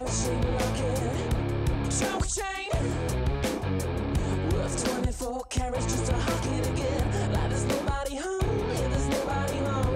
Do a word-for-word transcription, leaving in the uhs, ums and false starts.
Choke chain worth twenty-four carats just to hock it again. Like there's nobody home, yeah, there's nobody home.